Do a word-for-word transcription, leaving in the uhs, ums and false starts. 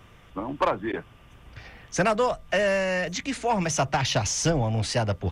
É um prazer. Senador, é, de que forma essa taxação anunciada por